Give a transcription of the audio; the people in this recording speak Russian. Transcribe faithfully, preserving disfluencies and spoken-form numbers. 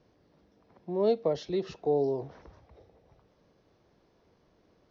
мы пошли в школу